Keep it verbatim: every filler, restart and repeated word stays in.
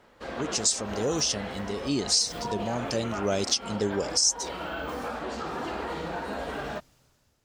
reaches from the ocean in the east to the mountain range in the west.